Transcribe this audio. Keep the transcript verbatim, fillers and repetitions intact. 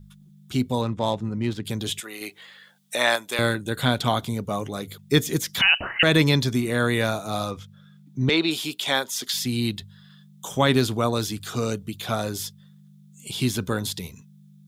people involved in the music industry, and they're they're kind of talking about like it's it's kind of spreading into the area of maybe he can't succeed quite as well as he could because he's a Bernstein.